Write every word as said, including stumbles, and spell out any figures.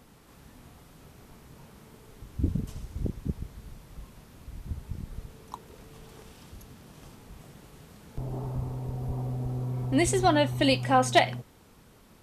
And this is one of Philippe Castret.